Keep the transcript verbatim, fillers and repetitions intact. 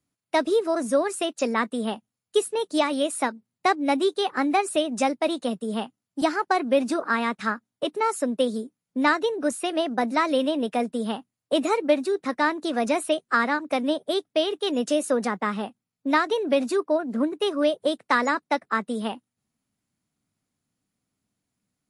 तभी वो जोर से चिल्लाती है, किसने किया ये सब? तब नदी के अंदर से जलपरी कहती है, यहाँ पर बिरजू आया था। इतना सुनते ही नागिन गुस्से में बदला लेने निकलती है। इधर बिरजू थकान की वजह से आराम करने एक पेड़ के नीचे सो जाता है। नागिन बिरजू को ढूंढते हुए एक तालाब तक आती है।